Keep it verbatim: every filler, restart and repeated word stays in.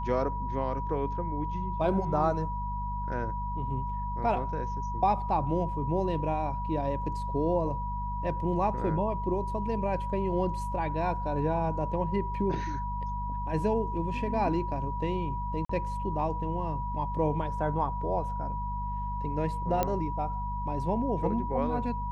de, hora, de uma hora pra outra mude. Vai mudar, né? É. Uhum. Cara, acontece assim. O papo tá bom, foi bom lembrar que a época de escola. É, por um lado foi é. bom, é por outro, só de lembrar de ficar em ônibus estragado, cara, já dá até um arrepio aqui. Mas eu, eu vou chegar ali, cara. Eu tenho, tenho até que estudar, eu tenho uma, uma prova mais tarde, uma pós, cara. Tem que dar uma estudada uhum. ali, tá? Mas vamos, vamos, vamos de bola.